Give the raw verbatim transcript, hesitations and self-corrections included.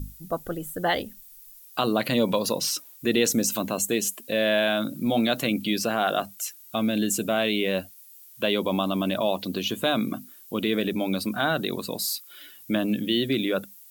jobba på Liseberg? Alla kan jobba hos oss. Det är det som är så fantastiskt. Eh, många tänker ju så här att ja, men Liseberg, är, där jobbar man när man är arton till tjugofem. Och det är väldigt många som är det hos oss. Men vi vill ju att